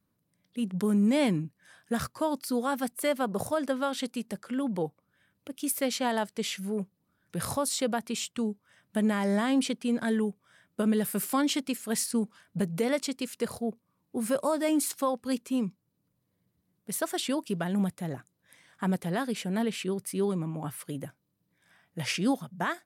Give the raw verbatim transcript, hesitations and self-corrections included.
להתבונן, לחקור צורה וצבע בכל דבר שתתקלו בו, בכיסא שעליו תשבו, בחוס שבה תשתו, בנעליים שתנעלו, במלפפון שתפרסו, בדלת שתפתחו, ובעוד אין ספור פריטים. בסוף השיעור קיבלנו מטלה. המטלה הראשונה לשיעור ציור עם המורה פרידה. לשיעור הבא